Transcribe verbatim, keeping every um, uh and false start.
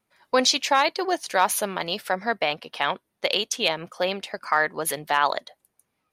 When she tried to withdraw some money from her bank account, the A T M claimed her card was invalid.